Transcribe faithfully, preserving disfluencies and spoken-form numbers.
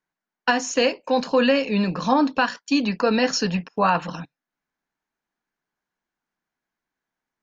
Assais contrôlait une grande partie du commerce du poivre.